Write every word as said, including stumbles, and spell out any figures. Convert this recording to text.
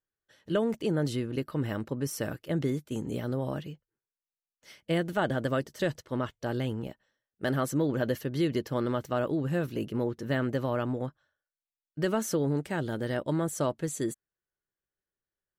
Långt innan Julie kom hem på besök en bit in i januari. Edvard hade varit trött på Marta länge, men hans mor hade förbjudit honom att vara ohövlig mot vem det vara må. Det var så hon kallade det om man sa precis